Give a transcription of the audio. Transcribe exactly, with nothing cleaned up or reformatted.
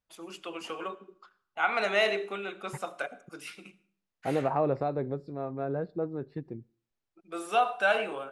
تسووش شغل شغلكم. يا عم انا مالي بكل القصه بتاعتكم دي. انا بحاول اساعدك بس ما ما لهاش لازمه تشتم. بالظبط ايوه.